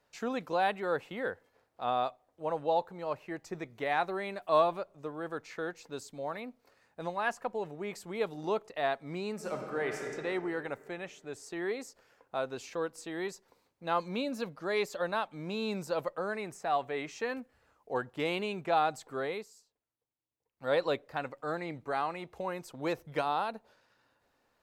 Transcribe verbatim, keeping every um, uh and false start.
Truly glad you are here. I uh, want to welcome you all here to the gathering of the River Church this morning. In the last couple of weeks, we have looked at means of grace, and today we are going to finish this series, uh, this short series. Now, means of grace are not means of earning salvation or gaining God's grace, right? Like kind of earning brownie points with God.